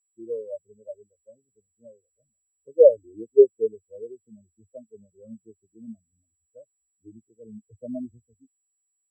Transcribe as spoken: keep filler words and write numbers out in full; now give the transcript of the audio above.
quiero aprender a ver los cuadros porque me enseña a ver los cuadros. Otro algo, yo creo que los jugadores se manifiestan como realmente se tienen que manifestar. Yo creo que esta manifestación